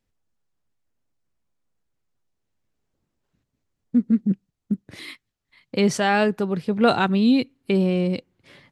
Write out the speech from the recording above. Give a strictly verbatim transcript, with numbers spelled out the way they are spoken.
Exacto, por ejemplo, a mí, eh,